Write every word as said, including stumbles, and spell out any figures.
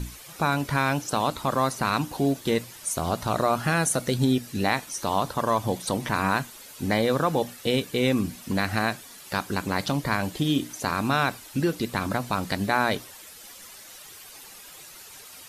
ฟังทางสทรสามภูเก็ตสทรห้าสัตหีบและสทรหกสงขลาในระบบ เอ เอ็ม นะฮะกับหลากหลายช่องทางที่สามารถเลือกติดตามรับฟังกันได้